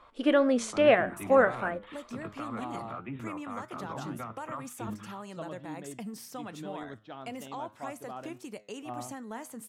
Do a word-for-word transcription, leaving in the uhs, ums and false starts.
He could only stare, horrified. Like European linen, premium luggage options, buttery soft Italian leather bags, and so much more. And it's all priced at fifty to eighty percent less than